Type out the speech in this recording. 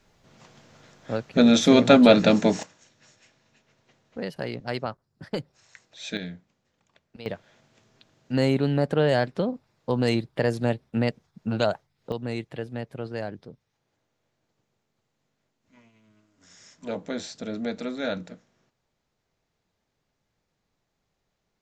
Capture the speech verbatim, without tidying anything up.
Ok, Pues no estuvo tiene tan mal muchas tampoco. vistas. Pues ahí, ahí va. Sí. Mira, medir un metro de alto o medir tres mer- met- bla, o medir tres metros de alto. No, pues tres metros de alto.